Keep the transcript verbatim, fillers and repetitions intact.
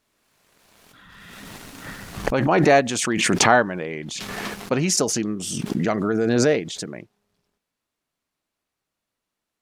Like, my dad just reached retirement age, but he still seems younger than his age to me.